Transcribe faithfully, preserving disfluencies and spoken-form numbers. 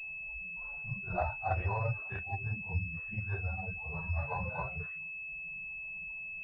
Las areolas se cubren con visible lana de color marrón corteza.